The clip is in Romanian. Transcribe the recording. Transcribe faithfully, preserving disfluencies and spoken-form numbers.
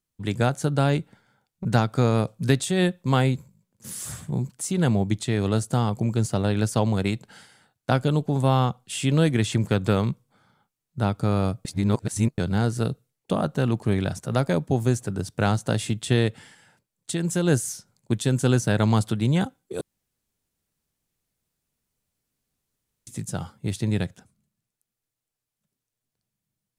obligat să dai. Dacă, de ce mai ținem obiceiul ăsta acum când salariile s-au mărit, dacă nu cumva și noi greșim că dăm, dacă din nou funcționează toate lucrurile astea. Dacă ai o poveste despre asta și ce, ce înțeles, cu ce înțeles ai rămas tu din ea, eu... Ești în direct.